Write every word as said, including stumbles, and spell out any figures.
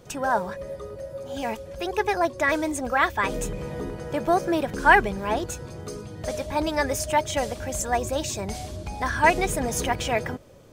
two O. Here, think of it like diamonds and graphite. They're both made of carbon, right? But depending on the structure of the crystallization, the hardness and the structure are